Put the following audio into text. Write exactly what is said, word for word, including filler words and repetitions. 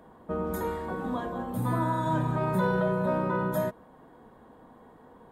Mật